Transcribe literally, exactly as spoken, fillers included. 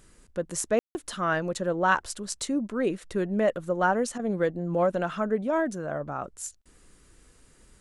But the space of time which had elapsed was too brief to admit of the latter's having ridden more than a hundred yards thereabouts.